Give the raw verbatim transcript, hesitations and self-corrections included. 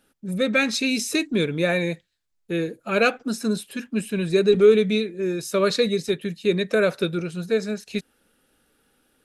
Ve ben şey hissetmiyorum yani, e, Arap mısınız, Türk müsünüz ya da böyle bir e, savaşa girse Türkiye ne tarafta durursunuz derseniz